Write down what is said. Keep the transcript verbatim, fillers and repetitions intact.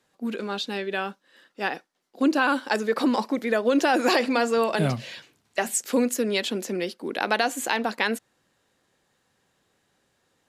gut immer schnell wieder ja, runter. Also wir kommen auch gut wieder runter, sag ich mal so. Und ja. das funktioniert schon ziemlich gut. Aber das ist einfach ganz